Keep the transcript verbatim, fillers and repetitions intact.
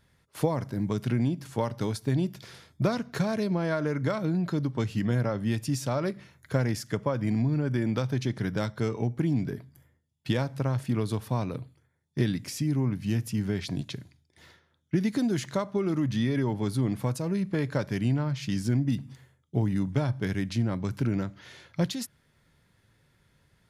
foarte îmbătrânit, foarte ostenit, dar care mai alerga încă după himera vieții sale, care îi scăpa din mână de îndată ce credea că o prinde. Piatra filozofală, elixirul vieții veșnice. Ridicându-și capul, rugierii o văzu în fața lui pe Ecaterina și zâmbi. O iubea pe regina bătrână. Acest...